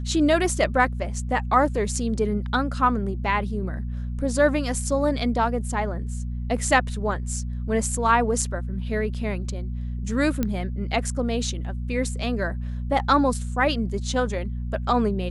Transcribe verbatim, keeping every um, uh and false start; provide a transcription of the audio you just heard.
She noticed at breakfast that Arthur seemed in an uncommonly bad humor, preserving a sullen and dogged silence, except once, when a sly whisper from Harry Carrington drew from him an exclamation of fierce anger that almost frightened the children, but only made